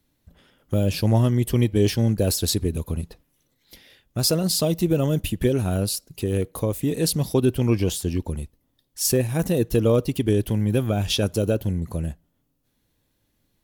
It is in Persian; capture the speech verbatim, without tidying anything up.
و شما هم میتونید بهشون دسترسی پیدا کنید. مثلا سایتی به نام پیپل هست که کافیه اسم خودتون رو جستجو کنید. صحت اطلاعاتی که بهتون میده وحشت زدتون میکنه.